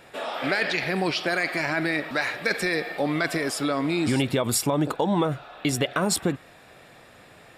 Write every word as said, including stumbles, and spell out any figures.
Unity of Islamic Ummah is the aspect